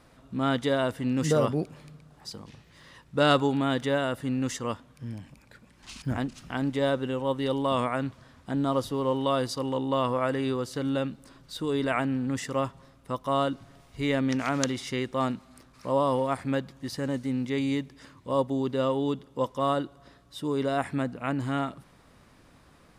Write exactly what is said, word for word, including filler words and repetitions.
ما جاء في النشرة. باب حسن الله. باب ما جاء في النشرة. عن عن جابر رضي الله عنه أن رسول الله صلى الله عليه وسلم سئل عن النشرة فقال: هي من عمل الشيطان. رواه أحمد بسند جيد وأبو داود. وقال: سئل أحمد عنها